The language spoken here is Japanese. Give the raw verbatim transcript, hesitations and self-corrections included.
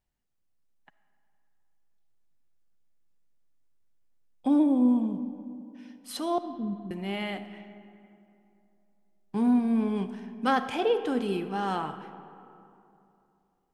うんうん。そうですね。うんうんうん。まあ、テリトリーは、